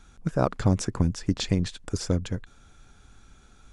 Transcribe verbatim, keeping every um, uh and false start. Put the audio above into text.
Without consequence, he changed the subject.